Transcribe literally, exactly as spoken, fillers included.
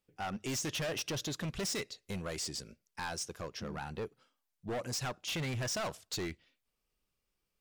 Um, is the church just as complicit in racism as the culture around it? What has helped Chinny herself to